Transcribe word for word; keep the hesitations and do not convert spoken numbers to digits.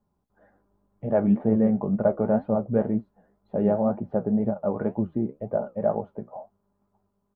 Erabiltzaileen kontrako erasoak, berriz, zailagoak izaten dira aurreikusi eta eragozteko.